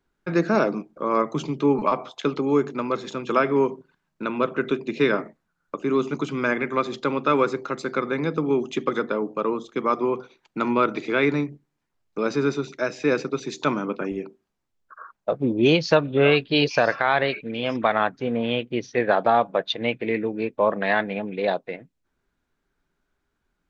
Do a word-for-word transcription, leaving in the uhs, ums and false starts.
देखा है अ, कुछ तो आजकल तो वो एक नंबर सिस्टम चला है कि वो नंबर प्लेट तो दिखेगा और फिर उसमें कुछ मैग्नेट वाला सिस्टम होता है, वैसे खट से कर देंगे तो वो चिपक जाता है ऊपर, और उसके बाद वो नंबर दिखेगा ही नहीं। तो ऐसे ऐसे ऐसे ऐसे तो सिस्टम है, बताइए। अब ये सब जो है कि सरकार एक नियम बनाती नहीं है कि इससे ज्यादा बचने के लिए लोग एक और नया नियम ले आते हैं।